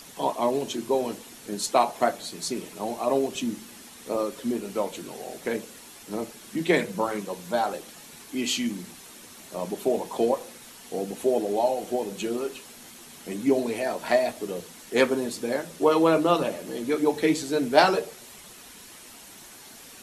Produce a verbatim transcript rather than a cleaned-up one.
I want you to go and, and stop practicing sin. I don't, I don't want you uh, committing adultery no more, okay? Uh, you can't bring a valid issue uh, before the court or before the law, before the judge, and you only have half of the evidence there. Well, well, another half, man. Your, your case is invalid.